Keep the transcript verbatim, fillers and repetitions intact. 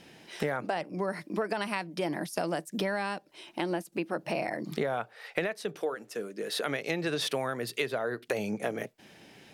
Yeah. But we're we're going to have dinner, so let's gear up and let's be prepared. Yeah, and that's important too. This, I mean, Into the Storm is, is our thing. I mean,